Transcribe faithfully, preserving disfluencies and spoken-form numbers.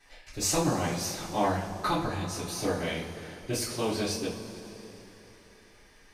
To summarize, our comprehensive survey discloses that